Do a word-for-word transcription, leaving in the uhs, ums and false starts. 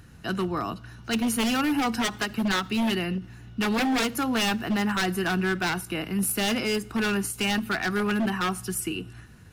of the world, like a city on a hilltop that cannot be hidden. No one lights a lamp and then hides it under a basket. Instead, it is put on a stand for everyone in the house to see.